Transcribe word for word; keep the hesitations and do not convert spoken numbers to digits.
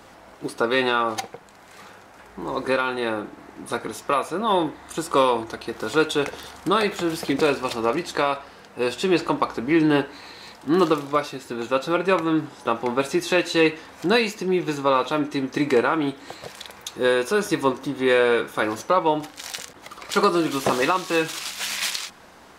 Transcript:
ustawienia, no generalnie zakres pracy, no wszystko takie te rzeczy. No i przede wszystkim to jest wasza tabliczka, z czym jest kompatybilny. No to właśnie z tym wyzwalaczem radiowym, z lampą wersji trzeciej, no i z tymi wyzwalaczami, tymi triggerami, co jest niewątpliwie fajną sprawą. Przechodząc już do samej lampy,